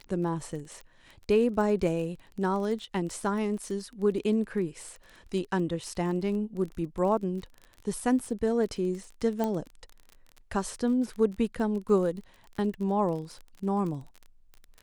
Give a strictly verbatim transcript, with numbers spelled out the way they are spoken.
the masses. Day by day, knowledge and sciences would increase, the understanding would be broadened, the sensibilities developed. Customs would become good, and morals normal.